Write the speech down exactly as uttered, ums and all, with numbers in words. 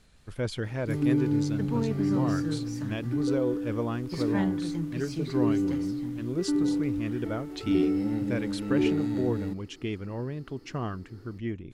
Professor Haddock ended his unpleasant remarks. Mademoiselle Eveline Clarence entered the drawing room and listlessly handed about tea with that expression of boredom which gave an oriental charm to her beauty.